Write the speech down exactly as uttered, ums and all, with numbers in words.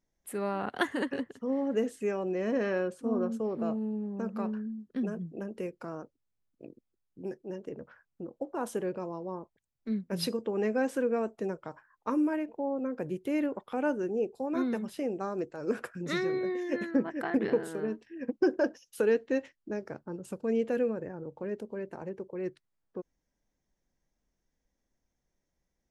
実は。そうですよね。そうだ、そうそう。うだ。なんか、ん。うな、ん。なんていうか、な、なんていうの、あのオファーする側は、うん。うん。仕事をお願いする側ってなんか、あんまりこう、なんかディテール分からずに、こうなってほうん。しいんだ、みたいな感うじじゃない。ーん、わかでもそれ、る。それって、なんか、あの、そこに至るまで、あの、これとこれとあれとこれ